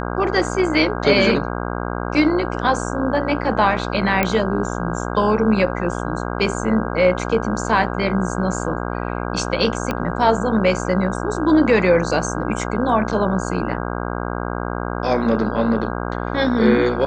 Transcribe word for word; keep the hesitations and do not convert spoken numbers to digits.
Burada sizin e, günlük aslında ne kadar enerji alıyorsunuz, doğru mu yapıyorsunuz, besin e, tüketim saatleriniz nasıl, işte eksik mi, fazla mı besleniyorsunuz, bunu görüyoruz aslında üç günün ortalamasıyla. Anladım, anladım. Hı hı. Ee,